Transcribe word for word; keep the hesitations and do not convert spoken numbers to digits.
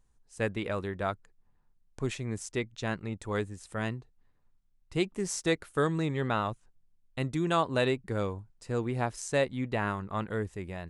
said the elder duck, pushing the stick gently towards his friend. "Take this stick firmly in your mouth, and do not let it go till we have set you down on earth again."